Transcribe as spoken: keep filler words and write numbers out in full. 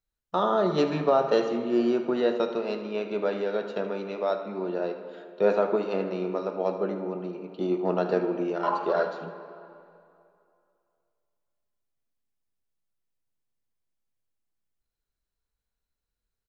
हाँ, ये भी बात ऐसी भी है, ये कोई ऐसा तो है नहीं है कि भाई अगर छह महीने बाद भी हो जाए तो ऐसा कोई है नहीं, मतलब बहुत बड़ी वो नहीं है कि होना जरूरी है आज के आज ही।